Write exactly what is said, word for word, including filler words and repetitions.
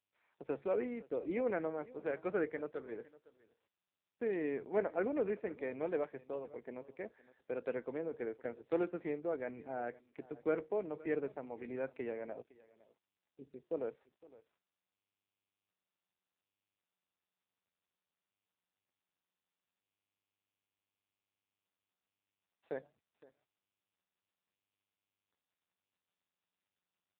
O sea, suavito, y una nomás, o sea, cosa de que no te olvides. Sí, bueno, algunos dicen que no le bajes todo porque no sé qué, pero te recomiendo que descanses. Solo estás haciendo a, gan a que tu cuerpo no pierda esa movilidad que ya ha ganado. Sí, sí, solo eso. Sí.